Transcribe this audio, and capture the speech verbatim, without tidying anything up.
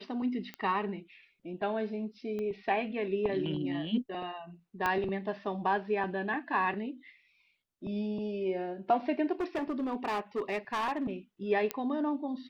gosta muito de carne, então a gente segue ali a linha Uhum. da, da alimentação baseada na carne. E então setenta por cento do meu prato é carne, e aí como eu não consumo